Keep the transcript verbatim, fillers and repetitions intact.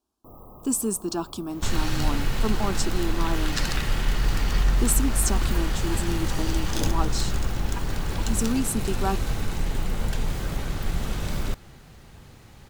This is the documentary on One from R T E in Ireland. This week's documentary is made by Nathan Walsh. He's a recently graduated